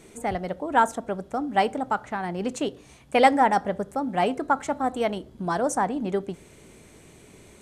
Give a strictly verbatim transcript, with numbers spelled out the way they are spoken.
ఆదేశాల మేరకు రాష్ట్ర ప్రభుత్వం రైతుల పక్షాన నిలిచి తెలంగాణ ప్రభుత్వం రైతు పక్షపాతి అని మరోసారి నిరూపి